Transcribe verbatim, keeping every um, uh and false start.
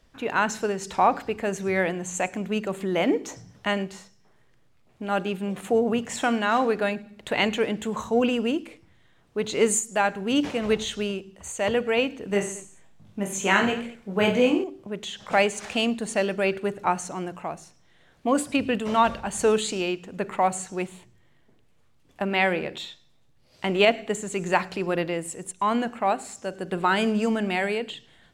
You asked for this talk because we are in the second week of Lent, and not even four weeks from now we're going to enter into Holy Week, which is that week in which we celebrate this messianic wedding which Christ came to celebrate with us on the cross. Most people do not associate the cross with a marriage, and yet this is exactly what it is. It's on the cross that the divine human marriage,